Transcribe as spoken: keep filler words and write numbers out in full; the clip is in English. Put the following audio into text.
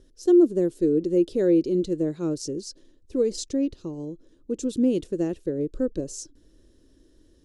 Some of their food they carried into their houses through a straight hall which was made for that very purpose.